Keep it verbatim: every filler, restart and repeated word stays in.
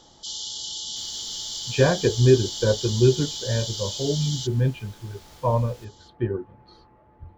Jack admitted that the lizards added a whole new dimension to his fauna experience.